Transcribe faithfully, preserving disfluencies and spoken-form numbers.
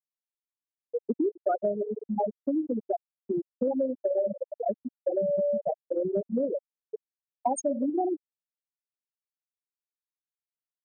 Also, women